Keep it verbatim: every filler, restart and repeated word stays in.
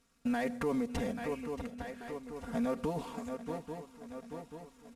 nitromethane. N O two